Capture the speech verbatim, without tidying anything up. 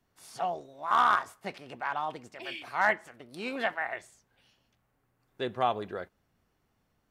so lost thinking about all these different parts of the universe. They'd probably direct